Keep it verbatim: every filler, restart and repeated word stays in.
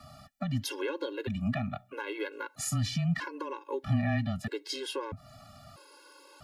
那你主要的那个灵感呢来源呢，是先看到了 OpenAI 的这个计算